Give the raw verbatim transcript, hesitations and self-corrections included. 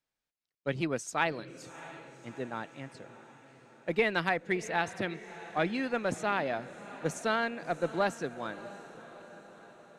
But he was silent and did not answer. Again, the high priest asked him, "Are you the Messiah, the Son of the Blessed One?"